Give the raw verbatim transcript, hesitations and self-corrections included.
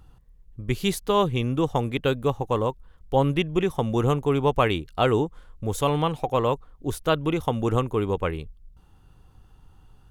বিশিষ্ট হিন্দু সংগীতজ্ঞসকলক পণ্ডিত বুলি সম্বোধন কৰিব পাৰি আৰু মুছলমানসকলক উস্তাদ বুলি সম্বোধন কৰিব পাৰি।